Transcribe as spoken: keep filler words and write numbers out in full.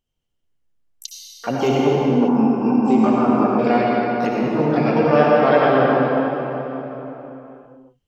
Anh chơi chung một team online một người thì cũng không hẳn là tốt hơn, có đấy anh luôn.